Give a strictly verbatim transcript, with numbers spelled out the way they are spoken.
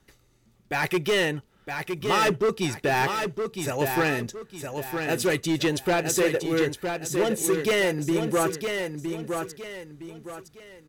Back again. Back again. My bookie's back. back. My bookie's Tell back. a friend. Tell a friend. That's right, D J's proud to say that we're once again being brought again, being brought again, being brought again.